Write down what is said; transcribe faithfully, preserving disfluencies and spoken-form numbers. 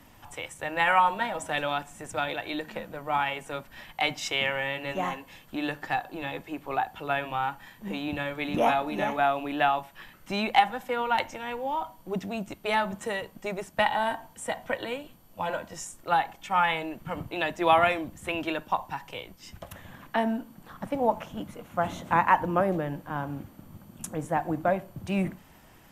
artists, and there are male solo artists as well. Like you look at the rise of Ed Sheeran, and yeah. then you look at, you know, people like Paloma, who you know really yeah, well, we yeah. know well and we love. Do you ever feel like, do you know what, would we be able to do this better separately? Why not just like try and, you know, do our own singular pop package? Um, I think what keeps it fresh at the moment um, is that we both do